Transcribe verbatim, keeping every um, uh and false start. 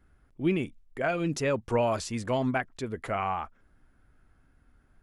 Winnie, go and tell Price he's gone back to the car.